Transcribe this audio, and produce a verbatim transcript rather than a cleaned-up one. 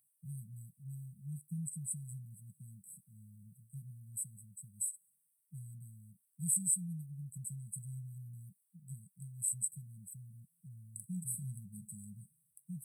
Yeah, uh, uh, with coastal surgeries, I think, um, bigger muscles in chest. And uh, this is something that we're going to continue to do whether or not the, the lessons come in from it. Uh, it's going to be a good time. But it's,